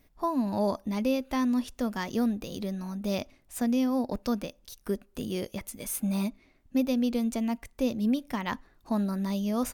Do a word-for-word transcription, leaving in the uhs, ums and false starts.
本をナレーターの人が読んでいるので、それを音で聞くっていうやつですね。目で見るんじゃなくて耳から本の内容を